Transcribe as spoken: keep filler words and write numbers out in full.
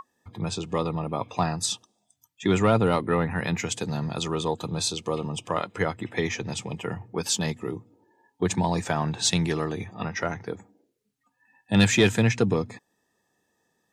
to Missus Brotherman about plants. She was rather outgrowing her interest in them as a result of Missus Brotherman's pre- preoccupation this winter with snake root, which Molly found singularly unattractive. And if she had finished a book,